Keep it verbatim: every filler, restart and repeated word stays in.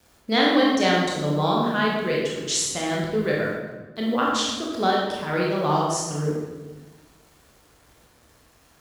Nan went down to the long high bridge which spanned the river and watched the flood carry the logs through.